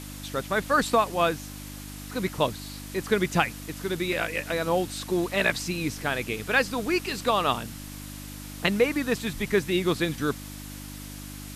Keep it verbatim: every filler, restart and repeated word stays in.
stretch. My first thought was, it's going to be close. It's going to be tight. It's going to be a, a, an old-school N F C East kind of game. But as the week has gone on, and maybe this is because the Eagles' injury